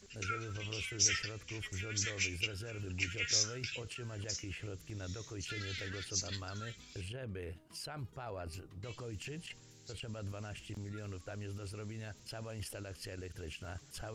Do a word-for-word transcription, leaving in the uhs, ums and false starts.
Żeby po prostu ze środków rządowych, z rezerwy budżetowej otrzymać jakieś środki na dokończenie tego, co tam mamy. Żeby sam pałac dokończyć, to trzeba dwanaście milionów. Tam jest do zrobienia cała instalacja elektryczna, cały